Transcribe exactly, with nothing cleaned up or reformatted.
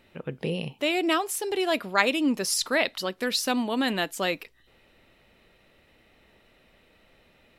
it would be. They announced somebody, like, writing the script. Like, there's some woman that's, like...